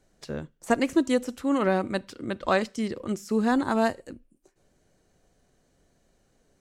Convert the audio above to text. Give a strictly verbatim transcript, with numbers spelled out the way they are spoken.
Das hat nichts mit dir zu tun oder mit, mit euch, die uns zuhören, aber